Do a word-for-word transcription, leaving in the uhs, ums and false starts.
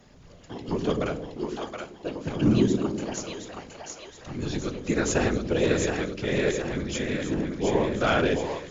molto bravo, molto bravo. Music tira sempre, sempre, perché può andare